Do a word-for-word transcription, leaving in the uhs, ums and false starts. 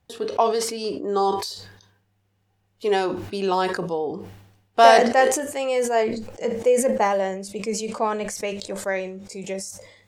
would obviously not, you know, be likable. But that, that's the thing is, like, there's a balance, because you can't expect your friend to just